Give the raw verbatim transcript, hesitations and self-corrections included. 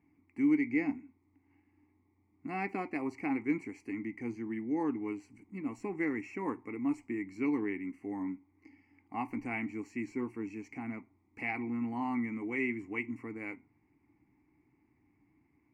Do it again. Now, I thought that was kind of interesting because the reward was, you know, so very short, but it must be exhilarating for them. Oftentimes, you'll see surfers just kind of paddling along in the waves, waiting for that